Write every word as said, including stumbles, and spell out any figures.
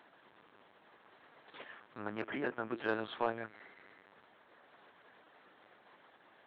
Мне приятно быть рядом с вами.